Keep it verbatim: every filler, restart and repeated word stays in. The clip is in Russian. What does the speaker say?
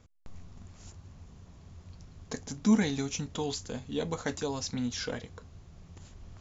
так ты дура или очень толстая я бы хотела сменить шарик